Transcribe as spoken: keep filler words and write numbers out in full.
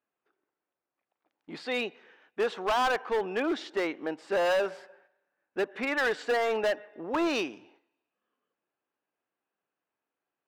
You see, this radical new statement says that Peter is saying that we,